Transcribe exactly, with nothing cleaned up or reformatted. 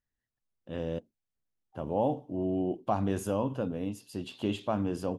tá bom? O parmesão também, você precisa de queijo parmesão